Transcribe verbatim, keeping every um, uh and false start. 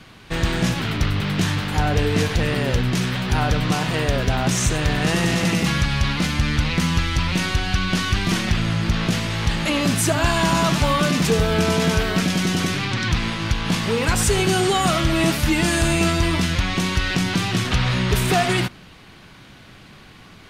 Out of your head, out of my head I sing. And I wonder, when I sing along with you, if everything